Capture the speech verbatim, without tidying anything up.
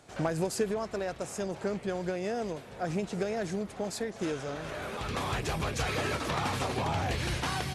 Mas você vê um atleta sendo campeão ganhando, a gente ganha junto com certeza, né?